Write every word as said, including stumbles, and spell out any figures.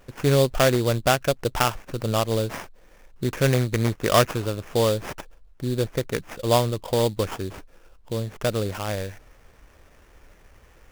The Keyhole party went back up the path to the Nautilus, returning beneath the arches of the forest, through the thickets, along the coral bushes, going steadily higher.